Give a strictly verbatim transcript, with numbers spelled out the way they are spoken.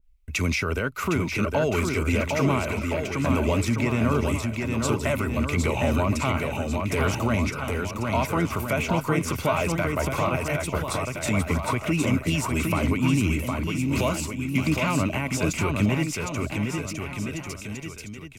to ensure their crew can always go the extra mile, and the ones who get in early, so everyone can go home on time. There's Grainger, offering professional-grade supplies backed by product experts, so you can quickly and easily find what you need. Plus, you can count on access to a committed